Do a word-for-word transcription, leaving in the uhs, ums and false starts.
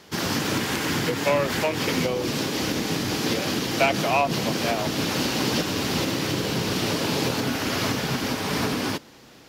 As far as function goes, yeah, back to optimum now.